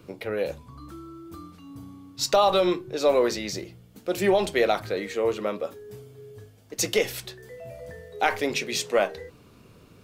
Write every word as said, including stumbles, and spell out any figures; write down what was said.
career. Stardom is not always easy, but if you want to be an actor, you should always remember, it's a gift. Acting should be spread.